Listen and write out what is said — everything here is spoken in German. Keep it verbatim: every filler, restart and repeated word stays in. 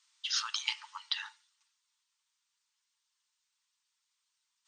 Für die Endrunde.